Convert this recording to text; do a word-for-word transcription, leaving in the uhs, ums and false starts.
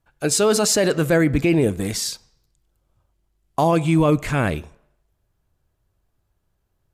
And so, as I said at the very beginning of this, are you okay?